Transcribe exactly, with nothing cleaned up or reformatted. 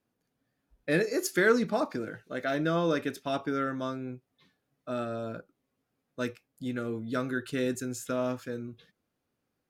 And it's fairly popular. Like, I know, like, it's popular among, uh, like, you know, younger kids and stuff. And